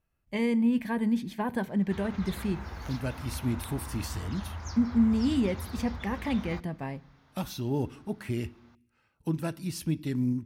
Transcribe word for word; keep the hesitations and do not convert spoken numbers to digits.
Äh, nee, gerade nicht. Ich warte auf eine bedeutende Fee. Und was ist mit fünfzig Cent? N- nee, jetzt. Ich habe gar kein Geld dabei. Ach so, okay. Und was ist mit dem